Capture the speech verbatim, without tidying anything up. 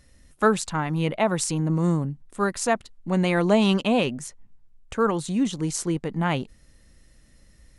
First time he had ever seen the moon, for except when they are laying eggs, turtles usually sleep at night.